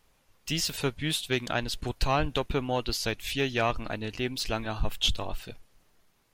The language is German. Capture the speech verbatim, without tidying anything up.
Diese verbüßt wegen eines brutalen Doppelmordes seit vier Jahren eine lebenslange Haftstrafe.